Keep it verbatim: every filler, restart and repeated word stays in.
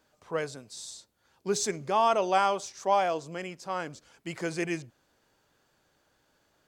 presence. Listen, God allows trials many times because it is